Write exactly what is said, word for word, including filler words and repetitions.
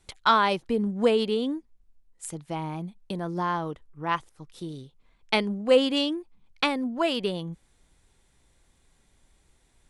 I've been waiting," said Van in a loud, wrathful key, "and waiting and waiting."